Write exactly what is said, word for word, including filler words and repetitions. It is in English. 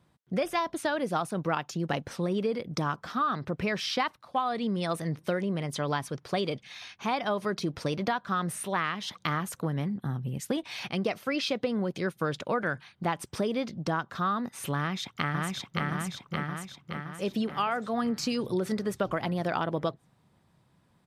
This episode is also brought to you by Plated dot com. Prepare chef-quality meals in thirty minutes or less with Plated. Head over to Plated dot com slash Ask Women, obviously, and get free shipping with your first order. That's Plated dot com slash Ask Ask Ask. If you are going to listen to this book or any other Audible book,